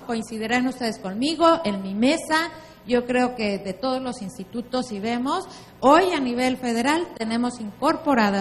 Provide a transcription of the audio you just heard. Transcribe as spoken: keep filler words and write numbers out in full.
Coincidirán ustedes conmigo, en mi mesa, yo creo que de todos los institutos, si vemos, hoy a nivel federal tenemos incorporadas